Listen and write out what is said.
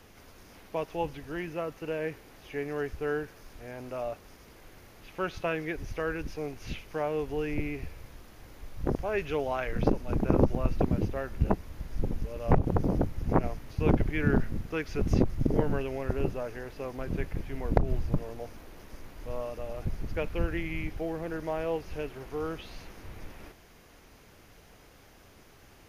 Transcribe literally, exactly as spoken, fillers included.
About twelve degrees out today. It's January third, and uh, it's the first time getting started since probably probably July or something like that was the last time I started it. But uh, you know, so the computer thinks it's warmer than what it is out here, so it might take a few more pulls than normal. But uh, it's got thirty-four hundred miles, has reverse.